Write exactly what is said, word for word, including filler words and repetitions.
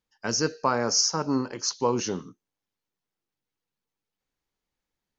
as if by a sudden explosion.